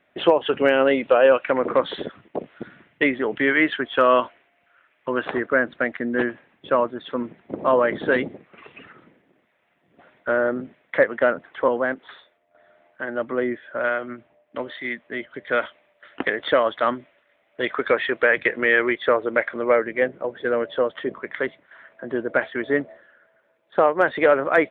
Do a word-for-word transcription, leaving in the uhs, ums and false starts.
It's whilst looking around eBay I come across these little beauties, which are obviously a brand spanking new chargers from R A C, um, capable of going up to twelve amps, and I believe um, obviously the quicker I get the charge done, the quicker I should better get me a recharger back on the road again. Obviously I don't want to charge too quickly and do the batteries in. So I've managed to get out of eight